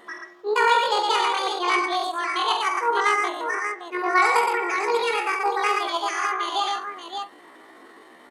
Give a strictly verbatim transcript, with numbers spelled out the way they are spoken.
இந்த வயசுல எப்படி அந்த பையன் எல்லாம் பேசுவான், நிறைய தப்புகள்லாம் பேசுவான். நம்ம வளர்ந்து